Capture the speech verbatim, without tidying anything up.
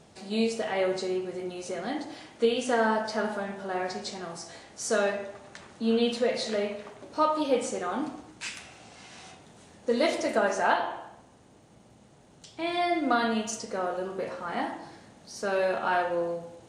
Use the A L G within New Zealand. These are telephone polarity channels. So you need to actually pop your headset on, the lifter goes up, and mine needs to go a little bit higher. So I will